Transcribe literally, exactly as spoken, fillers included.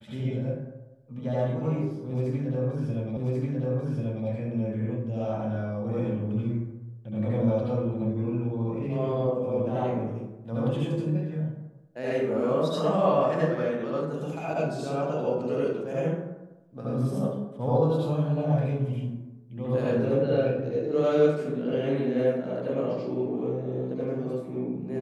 كده. يعني كويس كويس جدا الرز لما كويس جدا الرز لما كان بيرد على وائل الغليم، لما كان بيعترض وكان بيقول له ايه الفوضى بتاعك دي، لو انت شفت الفيديو يعني. ايوه هو بصراحه حلو يعني، لو انت تاخد حقك بصراحتك او بطريقته، فاهم. بالظبط، فهو ده بصراحه اللي انا عاجبني فيه، اللي هو طب انت ايه رايك في الاغاني اللي هي بتاعت تامر عاشور وتامر حسني والناس